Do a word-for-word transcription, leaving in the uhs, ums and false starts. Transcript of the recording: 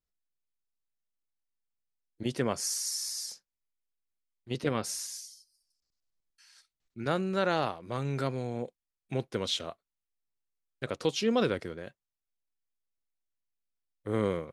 見てます。見てます。なんなら漫画も持ってました。なんか途中までだけどね。うん。